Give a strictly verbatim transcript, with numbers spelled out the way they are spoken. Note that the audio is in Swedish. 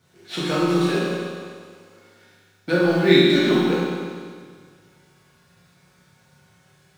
så kan du få se det. Men om du inte tror det,